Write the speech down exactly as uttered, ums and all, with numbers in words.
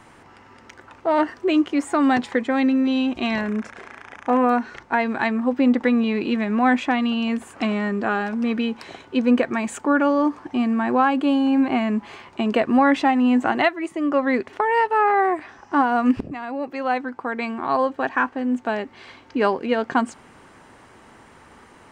Oh, thank you so much for joining me, and oh, I'm, I'm hoping to bring you even more shinies, and uh, maybe even get my Squirtle in my Y game, and, and get more shinies on every single route forever! Um, now I won't be live recording all of what happens, but you'll, you'll constantly